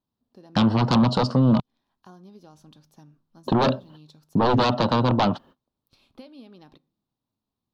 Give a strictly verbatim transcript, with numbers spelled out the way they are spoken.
Tam, tam moc často nie ma. Ale nevedela som, čo chcem. Len som vedela, že niečo chcem. Boli to tak, tak, tak, tak. Témy je mi napríklad.